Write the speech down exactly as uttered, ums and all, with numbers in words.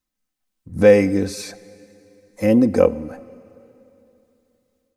Vegas, and the government.